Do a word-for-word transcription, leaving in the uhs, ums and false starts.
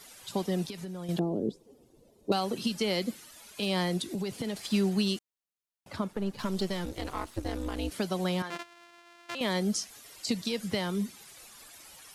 told him, give the million dollars. Well, he did, and within a few weeks, the company come to them and offer them money for the land and to give them